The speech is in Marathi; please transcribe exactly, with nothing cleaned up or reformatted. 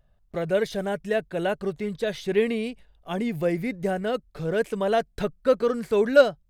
प्रदर्शनातल्या कलाकृतींच्या श्रेणी आणि वैविध्यानं खरंच मला थक्क करून सोडलं.